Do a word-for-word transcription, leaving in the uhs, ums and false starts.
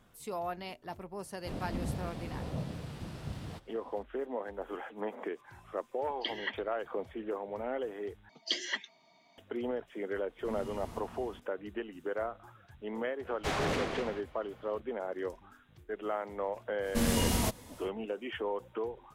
la proposta del Palio straordinario. Io confermo che naturalmente fra poco comincerà il Consiglio Comunale che esprimersi in relazione ad una proposta di delibera in merito all'implementazione del Palio straordinario per l'anno eh, duemiladiciotto